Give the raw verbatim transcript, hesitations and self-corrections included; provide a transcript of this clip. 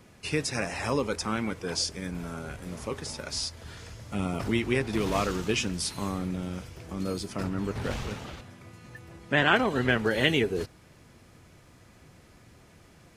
Kids had a hell of a time with this in uh, in the focus tests. Uh, we we had to do a lot of revisions on uh, on those, if I remember correctly. Man, I don't remember any of this.